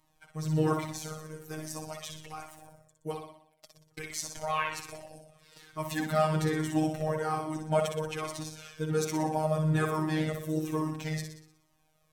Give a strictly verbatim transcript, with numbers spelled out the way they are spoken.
was more conservative than his election platform. Well, big surprise, Paul. A few commentators will point out with much more justice that Mister Obama never made a full-throated case